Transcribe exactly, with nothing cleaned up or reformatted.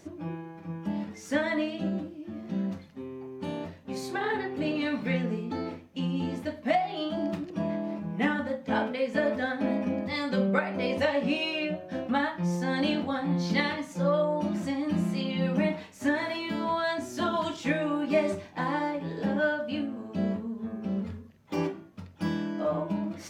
Sunny, you smiled at me and really eased the pain. Now the dark days are done and the bright days are here. My sunny one shines so sincere and sunny one so true. Yes, I love you. Oh,